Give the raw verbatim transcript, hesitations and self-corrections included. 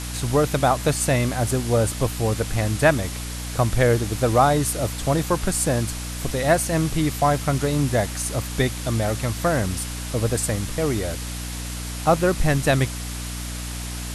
is worth about the same as it was before the pandemic, compared with the rise of twenty-four percent for the S and P five hundred index of big American firms over the same period. Other pandemic